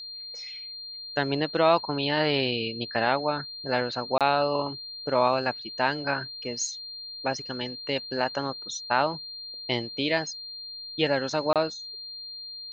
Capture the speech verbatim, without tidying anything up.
También he probado comida de Nicaragua, el arroz aguado, he probado la fritanga, que es básicamente plátano tostado en tiras, y el arroz aguado es